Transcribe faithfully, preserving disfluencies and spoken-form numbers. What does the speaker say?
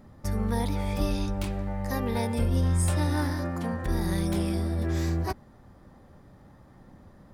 Tout maléfique comme la nuit s'accompagne.